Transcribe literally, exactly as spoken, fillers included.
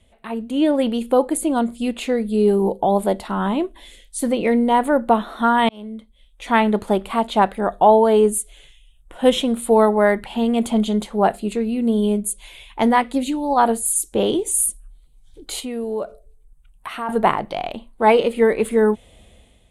Ideally, be focusing on future you all the time so that you're never behind trying to play catch up. You're always pushing forward, paying attention to what future you needs, and that gives you a lot of space to have a bad day, right? If you're if you're